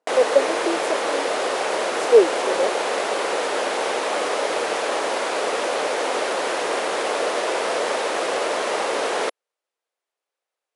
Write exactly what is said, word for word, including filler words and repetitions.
But there would be something sweet in it.